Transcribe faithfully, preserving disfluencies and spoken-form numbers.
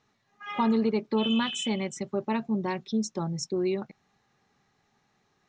Cuando el director Mack Sennett se fue para fundar Keystone Studio,